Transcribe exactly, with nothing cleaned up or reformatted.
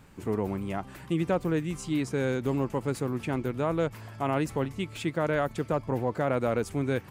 pentru România. Invitatul ediției este domnul profesor Lucian Dârdală, analist politic și care a acceptat provocarea de a răspunde